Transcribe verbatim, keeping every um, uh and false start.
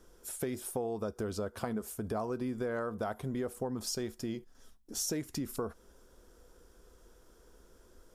faithful, that there's a kind of fidelity there. That can be a form of safety. Safety for